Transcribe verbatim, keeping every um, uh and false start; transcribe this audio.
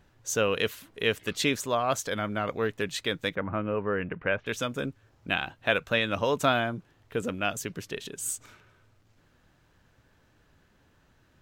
So if if the Chiefs lost and I'm not at work, they're just going to think I'm hungover and depressed or something. Nah, had it playing the whole time because I'm not superstitious.